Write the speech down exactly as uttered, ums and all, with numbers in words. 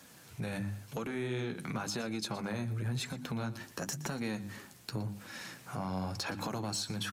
네, 월요일 맞이하기 전에 우리 한 시간 동안 따뜻하게 또 어, 잘 걸어봤으면 좋겠습니다.